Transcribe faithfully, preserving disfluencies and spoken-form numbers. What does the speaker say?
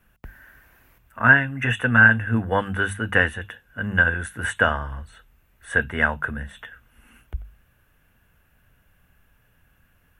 "I am just a man who wanders the desert and knows the stars," said the alchemist.